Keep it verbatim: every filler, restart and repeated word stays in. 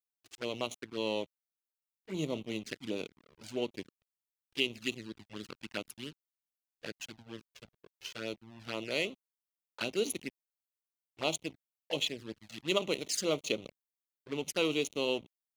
ma z tego, nie mam pojęcia ile złotych, pięć dziesięć złotych może z aplikacji przedłużanej, ale to jest takie, masz te osiem złotych, nie mam pojęcia, tak strzelam w ciemno. Bym obstawiał, że jest to